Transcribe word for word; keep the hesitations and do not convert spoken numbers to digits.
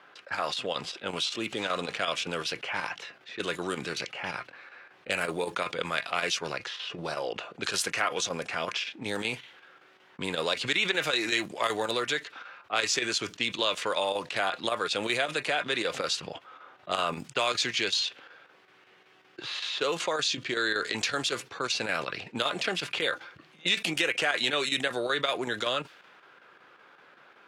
house once and was sleeping out on the couch, and there was a cat. She had like a room, there's a cat. And I woke up and my eyes were like swelled because the cat was on the couch near me. You know, like, but even if I, they, I weren't allergic, I say this with deep love for all cat lovers. And we have the Cat Video Festival. Um, dogs are just so far superior in terms of personality, not in terms of care. You can get a cat, you know, you'd never worry about when you're gone.